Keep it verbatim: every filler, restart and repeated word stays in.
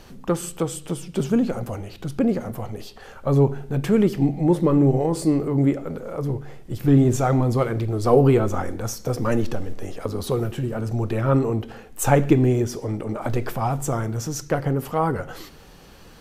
Das, das, das, das will ich einfach nicht, das bin ich einfach nicht. Also natürlich muss man Nuancen irgendwie, also ich will nicht sagen, man soll ein Dinosaurier sein, das, das meine ich damit nicht. Also es soll natürlich alles modern und zeitgemäß und, und adäquat sein, das ist gar keine Frage.